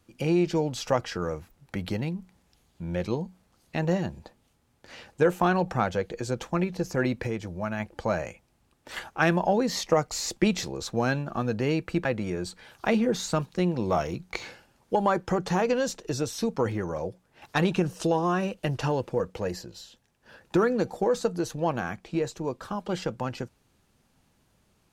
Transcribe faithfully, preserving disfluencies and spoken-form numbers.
The age-old structure of beginning, middle, and end. Their final project is a twenty to thirty page one-act play. I am always struck speechless when, on the day people ideas, I hear something like, well, my protagonist is a superhero, and he can fly and teleport places. During the course of this one act, he has to accomplish a bunch of